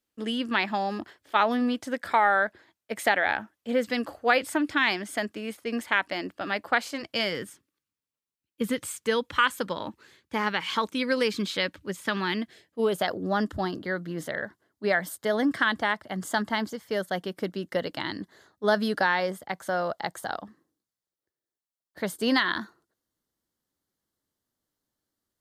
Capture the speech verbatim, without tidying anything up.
leave my home, following me to the car, et cetera. It has been quite some time since these things happened, but my question is, is it still possible to have a healthy relationship with someone who is at one point your abuser? We are still in contact, and sometimes it feels like it could be good again. Love you guys, X O X O. Christina.